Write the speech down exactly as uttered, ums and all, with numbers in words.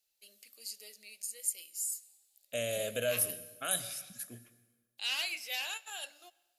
Olímpicos de dois mil e dezesseis. É, Brasil. Ai, desculpa. Ai, já? Não